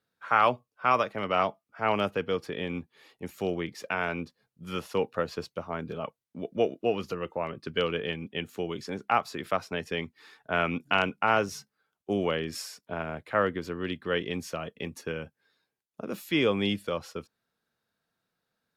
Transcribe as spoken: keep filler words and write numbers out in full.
how how that came about, how on earth they built it in in four weeks, and the thought process behind it. Like, what what was the requirement to build it in in four weeks? And it's absolutely fascinating. Um, and as always, uh, Caro gives a really great insight into like, the feel and the ethos of